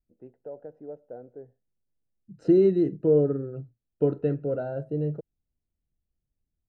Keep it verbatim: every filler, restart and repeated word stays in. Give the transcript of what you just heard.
TikTok así bastante. Sí, di- por, por temporadas tienen